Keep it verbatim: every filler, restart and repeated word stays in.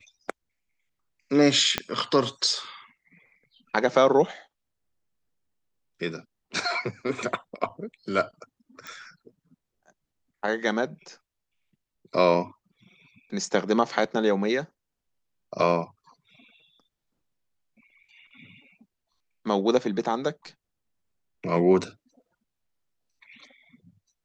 ماشي اخترت. حاجة فيها الروح؟ ايه ده؟ لا. حاجة جماد؟ اه. بنستخدمها في حياتنا اليومية؟ اه. موجودة في البيت عندك؟ موجودة.